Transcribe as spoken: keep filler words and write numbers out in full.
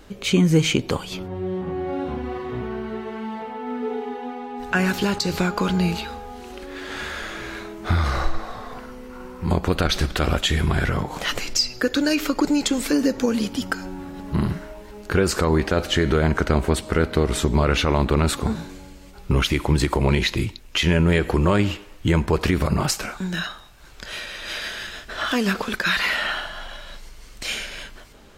cincizeci și doi. Ai aflat ceva, Corneliu? Mă pot aștepta la ce e mai rău. Da, deci, că tu n-ai făcut niciun fel de politică. hmm. Crezi că a uitat cei doi ani cât am fost pretor sub mareșal Antonescu? hmm. Nu știi cum zic comuniștii? Cine nu e cu noi, e împotriva noastră. Da. Hai la culcare.